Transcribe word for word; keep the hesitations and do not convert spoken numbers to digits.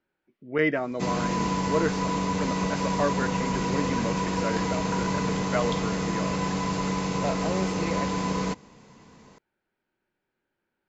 way down the line, what are some, from the, as the hardware changes, what are you most excited about as a, as a developer of V R? Uh, honestly, I